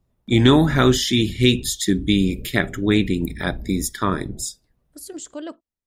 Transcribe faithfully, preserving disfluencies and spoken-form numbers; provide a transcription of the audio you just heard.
You know how she hates to be kept waiting at these times. بص مش كل